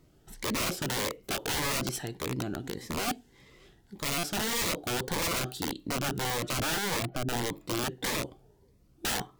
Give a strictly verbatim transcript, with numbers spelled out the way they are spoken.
けど、それと同じサイクルになるわけですね。だからそれをこう、遠巻きで部分じゃない部分っていうと、まあ、